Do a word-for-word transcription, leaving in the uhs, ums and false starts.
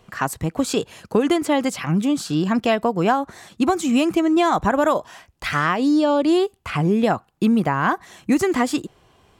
가수 백호씨, 골든차일드 장준씨 함께 할 거고요. 이번 주 유행템은요, 바로바로 다이어리 달력입니다. 요즘 다시